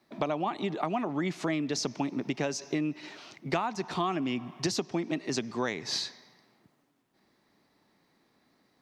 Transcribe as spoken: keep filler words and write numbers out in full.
But I want you to, I want to reframe disappointment, because in God's economy, disappointment is a grace.